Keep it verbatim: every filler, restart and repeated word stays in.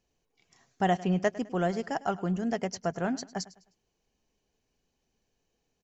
Per afinitat tipològica, el conjunt d'aquests patrons es